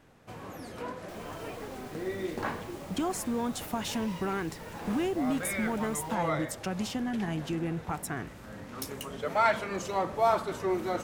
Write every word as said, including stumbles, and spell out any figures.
Just launch fashion brand wey mix modern style with traditional Nigerian pattern.